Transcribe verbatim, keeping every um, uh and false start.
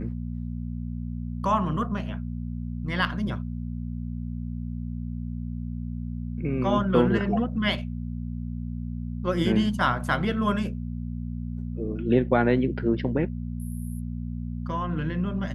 Con mà nuốt mẹ, nghe lạ thế nhỉ? Ừ, con lớn lên nuốt mẹ, gợi ý ừ. đi, chả chả biết luôn ý. Ừ, liên quan đến những thứ trong bếp. Con lớn lên nuốt mẹ.